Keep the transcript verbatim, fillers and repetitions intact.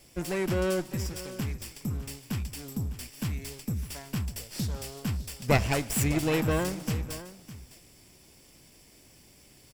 Labeled. This is the way we groove, we groove, we feel the funk, the soul. The Hype Z label.